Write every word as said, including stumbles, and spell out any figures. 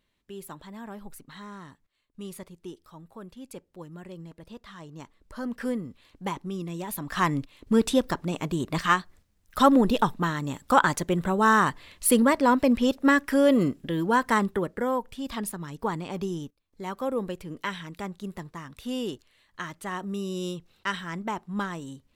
ปีสองพันห้าร้อยหกสิบห้ามีสถิติของคนที่เจ็บป่วยมะเร็งในประเทศไทยเนี่ยเพิ่มขึ้นแบบมีนัยสำคัญเมื่อเทียบกับในอดีตนะคะข้อมูลที่ออกมาเนี่ยก็อาจจะเป็นเพราะว่าสิ่งแวดล้อมเป็นพิษมากขึ้นหรือว่าการตรวจโรคที่ทันสมัยกว่าในอดีตแล้วก็รวมไปถึงอาหารการกินต่างๆที่อาจจะมีอาหารแบบใหม่